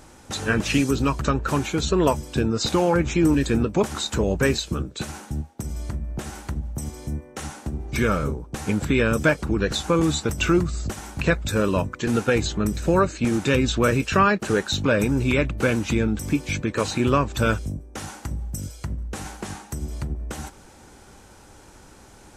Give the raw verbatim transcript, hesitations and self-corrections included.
and she was knocked unconscious and locked in the storage unit in the bookstore basement. Jo, in fear Beck would expose the truth, kept her locked in the basement for a few days where he tried to explain he had Benji and Peach because he loved her.